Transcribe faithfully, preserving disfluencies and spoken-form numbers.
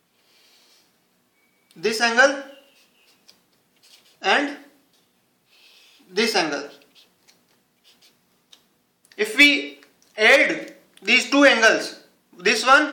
this angle and this angle. If we add these two angles, this one